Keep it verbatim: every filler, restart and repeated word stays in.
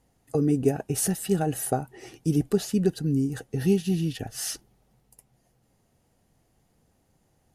Oméga et Saphir Alpha, il est possible d'obtenir Regigijas.